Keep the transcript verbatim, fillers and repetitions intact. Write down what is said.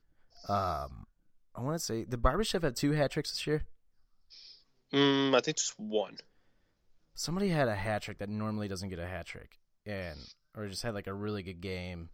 Um, I want to say, did Barbashev have two hat tricks this year? Mm, I think just one. Somebody had a hat trick that normally doesn't get a hat trick, and or just had like a really good game.